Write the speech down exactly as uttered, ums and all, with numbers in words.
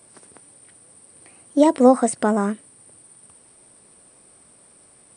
Я плохо спала.